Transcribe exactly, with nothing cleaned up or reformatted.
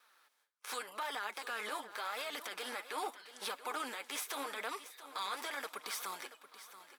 Football ఆటగాళ్లు గాయాలు తగిలినట్టు ఎప్పుడూ నటిస్తూ ఉండడం ఆందోళన పుట్టిస్తోంది.